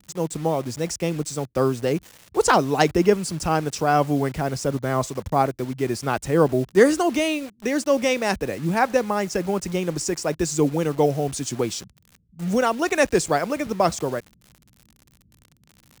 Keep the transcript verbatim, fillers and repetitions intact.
you know, tomorrow, this next game, which is on Thursday, which I like. They give them some time to travel and kind of settle down, so the product that we get is not terrible. There's no game. There's no game after that. You have that mindset going to game number six like this is a win or go home situation. When I'm looking at this, right, I'm looking at the box score right